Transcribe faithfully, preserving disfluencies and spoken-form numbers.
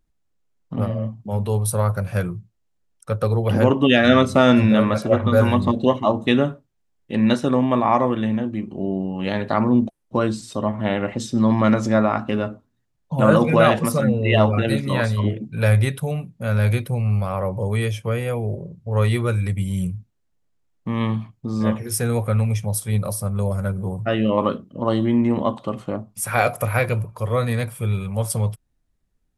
مم. فالموضوع بصراحة كان حلو، كانت تجربة حلوة. وبرضه يعني أنا مثلا لما إنك رايح سافرت مثلا مرسى بلد. مطروح أو كده، الناس اللي هم العرب اللي هناك بيبقوا يعني تعاملهم كويس الصراحة، يعني بحس إن هم ناس جدعة كده. هو لو ناس لقوك جدع واقف أصلا، مثلا دقيقة أو كده وبعدين يعني بيوصلوك. لهجتهم يعني لهجتهم عربوية شوية وقريبة للليبيين. امم يعني بالظبط. تحس إن هو كانوا مش مصريين أصلا اللي هو هناك دول. أيوة قري- قريبين ليهم أكتر فعلا. بس حاجة أكتر حاجة بتكرهني هناك في مرسى مطروح،